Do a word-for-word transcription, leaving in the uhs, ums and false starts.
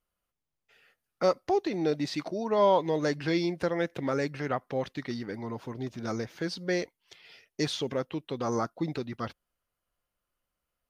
Uh, Putin di sicuro non legge internet, ma legge i rapporti che gli vengono forniti dall'F S B e soprattutto dal quinto dipartimento